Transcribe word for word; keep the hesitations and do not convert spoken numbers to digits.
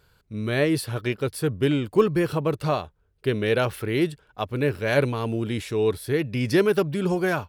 میں اس حقیقت سے بالکل بے خبر تھا کہ میرا فریج اپنے غیر معمولی شور سے ڈی جے میں تبدیل ہو گیا!